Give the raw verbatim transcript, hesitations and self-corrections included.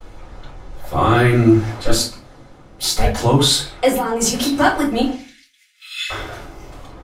Fine, just stay close. As long as you keep up with me.